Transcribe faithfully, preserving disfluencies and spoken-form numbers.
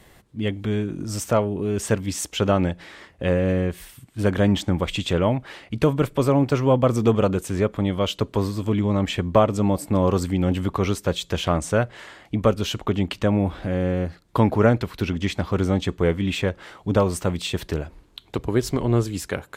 jakby został serwis sprzedany zagranicznym właścicielom i to wbrew pozorom też była bardzo dobra decyzja, ponieważ to pozwoliło nam się bardzo mocno rozwinąć, wykorzystać te szanse i bardzo szybko dzięki temu konkurentów, którzy gdzieś na horyzoncie pojawili się, udało zostawić się w tyle. To powiedzmy o nazwiskach.